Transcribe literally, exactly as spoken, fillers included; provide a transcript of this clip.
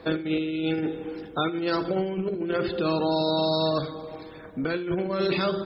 أم يقولون افتراه بل هو الحق